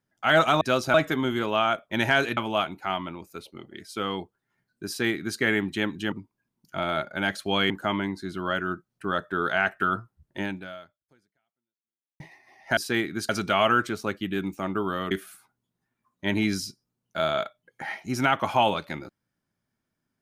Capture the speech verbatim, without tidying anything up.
I, I does have, I like that movie a lot, and it has it have a lot in common with this movie. So this say this guy named Jim Jim, uh, an ex-William Cummings, who's a writer, director, actor, and uh, has say this has a daughter just like he did in Thunder Road, and he's uh, he's an alcoholic in this.